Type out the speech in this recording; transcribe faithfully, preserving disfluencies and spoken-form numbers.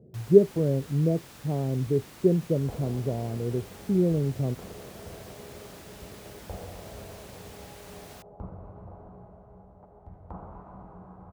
different next time this symptom comes on or this feeling comes on.